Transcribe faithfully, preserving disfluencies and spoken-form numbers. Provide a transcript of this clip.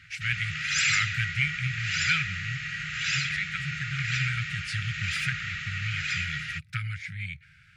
שוודים אגדיים ומודרניים, אני חושב ככה כדי לבוא מעט יצירות מופת בקולנוע כמו חותם השביעי